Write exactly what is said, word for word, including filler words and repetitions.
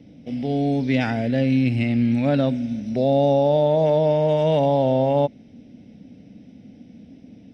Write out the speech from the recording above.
المغضوب عليهم ولا الضالين